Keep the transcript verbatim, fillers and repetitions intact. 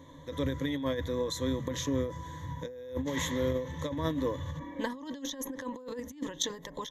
которые принимают его в свою большую, мощную команду. Нагороди учасникам бойових дій вручили також